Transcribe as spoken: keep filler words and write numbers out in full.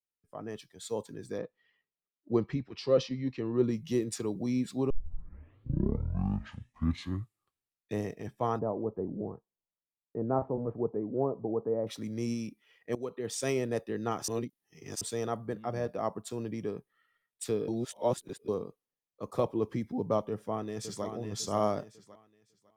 financial consulting is that when people trust you, you can really get into the weeds with them and, and find out what they want. And not so much what they want, but what they actually need and what they're saying that they're not. You know what I'm saying? I've been, I've had the opportunity to, to ask a, a couple of people about their finances, like on the side.